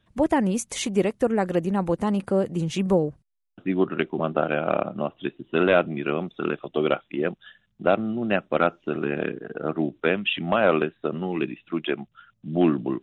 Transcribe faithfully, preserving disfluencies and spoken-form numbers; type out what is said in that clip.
botanist și director la Grădina Botanică din Jibou. Sigur, recomandarea noastră este să le admirăm, să le fotografiem, dar nu neapărat să le rupem și mai ales să nu le distrugem bulbul.